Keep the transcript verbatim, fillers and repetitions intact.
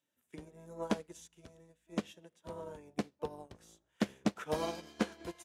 feeling like a skinny fish in a tiny box. Come